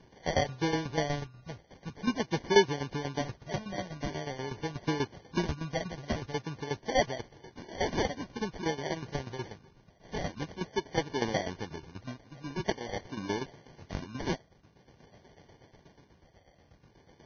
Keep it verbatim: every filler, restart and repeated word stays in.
uh, there's a strategic decision to invest ten million dollars into using gender meditation to establish a certain to a long-term vision. Yeah, this is specifically a long-term vision. If you look at the last few years,